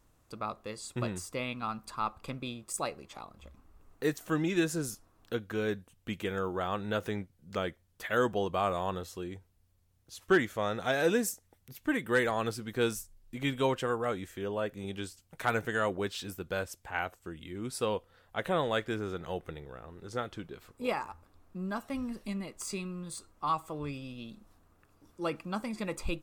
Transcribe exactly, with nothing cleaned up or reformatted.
about this, but mm-hmm. staying on top can be slightly challenging. It's for me, this is a good beginner round. Nothing like terrible about it, honestly. It's pretty fun. I, at least it's pretty great, honestly, because you could go whichever route you feel like, and you just kind of figure out which is the best path for you. So I kind of like this as an opening round. It's not too difficult. Yeah. Nothing in it seems awfully... Like, nothing's going to take